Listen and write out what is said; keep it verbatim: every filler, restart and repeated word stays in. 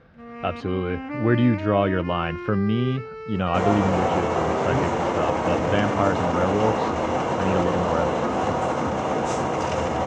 Absolutely. Where do you draw your line? For me, you know, I believe in legit psychic and stuff, but vampires and werewolves, I need a little more evidence.